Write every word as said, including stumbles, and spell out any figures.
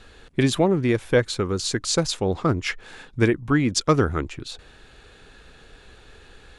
It is one of the effects of a successful hunch that it breeds other hunches.